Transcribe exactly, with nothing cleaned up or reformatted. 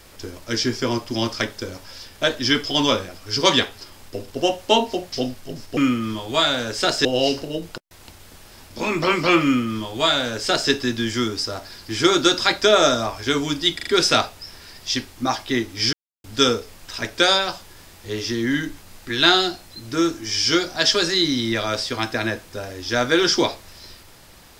Je vais faire un tour en tracteur. Allez, je vais prendre l'air. Je reviens. Mmh, ouais, ça c'est... Ouais, ça c'était du jeu, ça. Jeu de tracteur. Je vous dis que ça. J'ai marqué jeu de tracteur et j'ai eu plein de jeux à choisir sur internet. J'avais le choix.